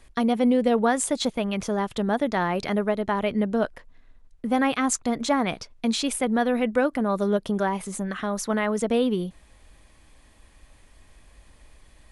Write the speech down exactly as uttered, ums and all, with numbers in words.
I never knew there was such a thing until after Mother died and I read about it in a book. Then I asked Aunt Janet, and she said Mother had broken all the looking glasses in the house when I was a baby.